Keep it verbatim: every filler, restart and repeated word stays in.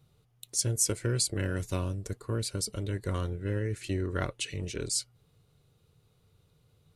Since the first marathon, the course has undergone very few route changes.